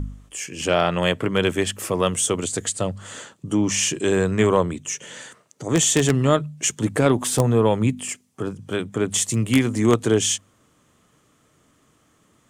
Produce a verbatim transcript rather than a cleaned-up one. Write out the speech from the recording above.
Já não é a primeira vez que falamos sobre esta questão dos uh, neuromitos. Talvez seja melhor explicar o que são neuromitos para, para, para distinguir de outras